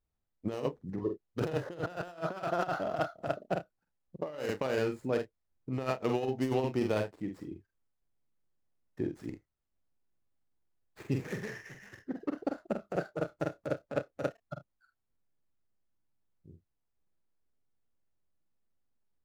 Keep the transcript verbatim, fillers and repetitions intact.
No. Dwar- All right, fine. It's like not. It won't be. Won't be that cutesy. Cutesy.